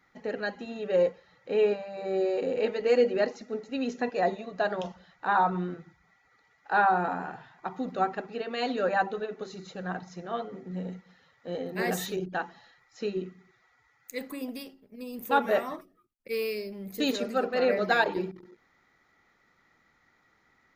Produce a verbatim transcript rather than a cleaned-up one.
alternative e, e vedere diversi punti di vista che aiutano a, a, appunto, a capire meglio e a dove posizionarsi, no? Ne, eh, nella eh sì. scelta. Sì. E quindi mi informerò e sì, ci informeremo, dai.